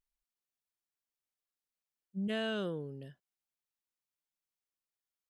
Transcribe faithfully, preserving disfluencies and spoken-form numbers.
known,